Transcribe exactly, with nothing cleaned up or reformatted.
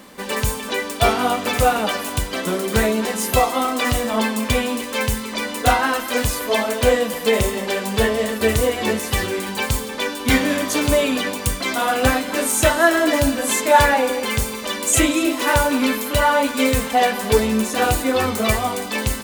Up above, the rain is falling on me. Life is for living and living is free. You to me are like the sun in the sky. See how you fly, you have wings of your own.